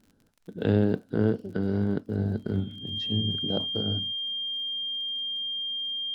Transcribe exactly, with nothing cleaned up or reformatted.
آه آه آه آه آه. لا آه.